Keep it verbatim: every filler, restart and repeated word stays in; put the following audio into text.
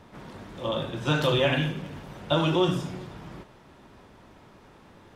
الذكر يعني أو الأنثى.